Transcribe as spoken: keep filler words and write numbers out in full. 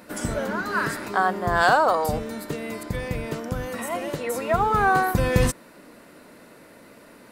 I know. And here we are.